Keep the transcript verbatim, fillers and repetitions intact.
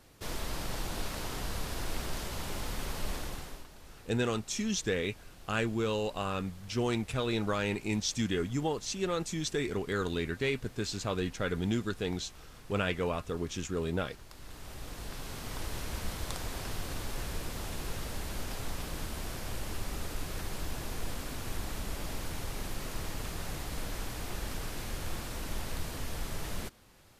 And then on Tuesday, I will um, join Kelly and Ryan in studio. You won't see it on Tuesday. It'll air at a later date, but this is how they try to maneuver things when I go out there, which is really nice.